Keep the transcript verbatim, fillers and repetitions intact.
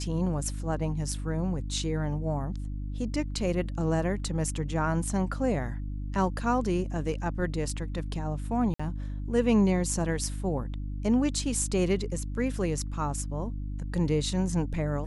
eighteen was flooding his room with cheer and warmth, he dictated a letter to Mister John Sinclair, alcalde of the Upper District of California, living near Sutter's Fort, in which he stated as briefly as possible the conditions and perils